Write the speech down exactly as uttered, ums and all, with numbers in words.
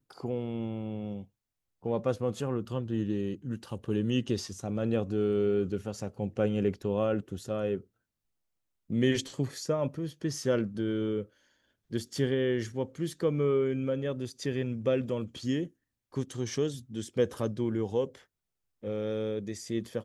qu'on qu'on va pas se mentir, le Trump, il est ultra polémique et c'est sa manière de, de faire sa campagne électorale, tout ça. Et... Mais je trouve ça un peu spécial de, de se tirer, je vois plus comme euh, une manière de se tirer une balle dans le pied qu'autre chose, de se mettre à dos l'Europe, euh, d'essayer de faire